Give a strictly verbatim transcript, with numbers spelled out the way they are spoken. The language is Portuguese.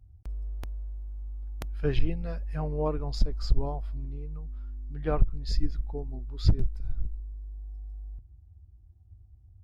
Vagina é um órgão sexual feminino, melhor conhecido como buceta.